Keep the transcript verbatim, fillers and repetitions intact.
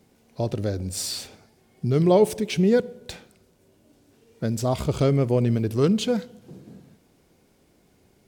Oder wenn es nicht mehr läuft wie geschmiert, wenn Sachen kommen, die ich mir nicht wünsche.